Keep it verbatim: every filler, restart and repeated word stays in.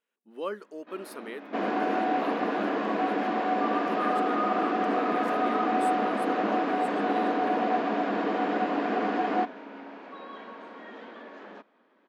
world open سمیت